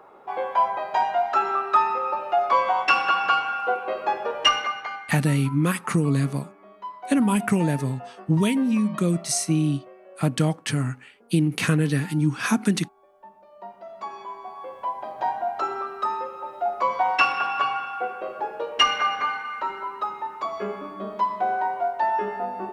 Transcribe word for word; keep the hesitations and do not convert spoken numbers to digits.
At a macro level, at a micro level, when you go to see a doctor in Canada and you happen to